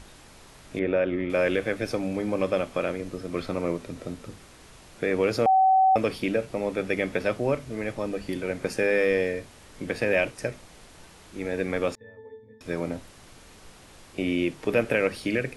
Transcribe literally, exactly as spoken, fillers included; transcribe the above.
Y la, la del F F son muy monótonas para mí, entonces por eso no me gustan tanto. Pero por eso jugando healer, como desde que empecé a jugar, terminé jugando healer. Empecé de, empecé de Archer y me, me pasé de buena. Y puta, entre los healers